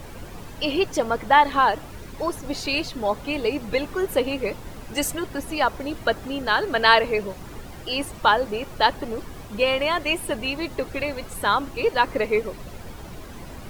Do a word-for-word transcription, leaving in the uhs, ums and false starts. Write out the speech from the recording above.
ਇਹ ਚਮਕਦਾਰ ਹਾਰ ਉਸ ਵਿਸ਼ੇਸ਼ ਮੌਕੇ ਲਈ ਬਿਲਕੁਲ ਸਹੀ ਹੈ ਜਿਸ ਨੂੰ ਤੁਸੀਂ ਆਪਣੀ ਪਤਨੀ ਨਾਲ ਮਨਾ ਰਹੇ ਹੋ। ਇਸ ਪਲ ਦੇ ਤੱਤ ਨੂੰ ਗਹਿਣਿਆਂ ਦੇ ਸਦੀਵੀ ਟੁਕੜੇ ਵਿੱਚ ਸਾਂਭ ਕੇ ਰੱਖ ਰਹੇ ਹੋ।